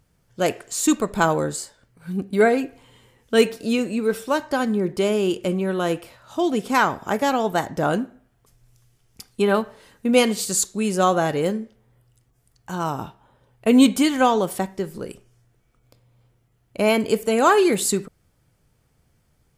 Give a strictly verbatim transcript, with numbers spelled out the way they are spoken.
like superpowers, right? Like you, you reflect on your day and you're like, holy cow, I got all that done. You know, we managed to squeeze all that in. Ah, and you did it all effectively. And if they are your super,